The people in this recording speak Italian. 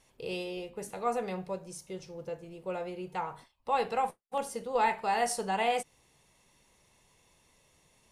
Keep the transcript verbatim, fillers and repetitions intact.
e questa cosa mi è un po' dispiaciuta, ti dico la verità. Poi però forse tu, ecco, adesso da Res